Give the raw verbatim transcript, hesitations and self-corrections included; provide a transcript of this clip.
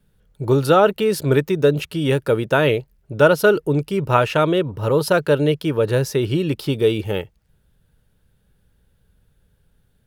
गुलज़ार की स्मृतिदंश की यह कविताएँ, दरअसल उनकी भाषा में भरोसा करने की वजह से ही लिखी गई हैं.